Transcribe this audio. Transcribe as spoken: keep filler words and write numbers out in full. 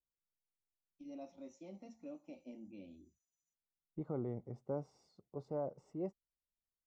Y de las recientes, creo que Endgame. Híjole, estás, o sea, sí